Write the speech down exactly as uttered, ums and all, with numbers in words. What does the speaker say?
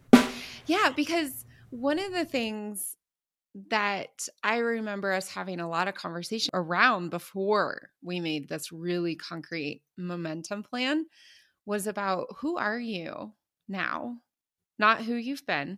Yeah, because one of the things that I remember us having a lot of conversation around before we made this really concrete momentum plan was about who are you now, not who you've been,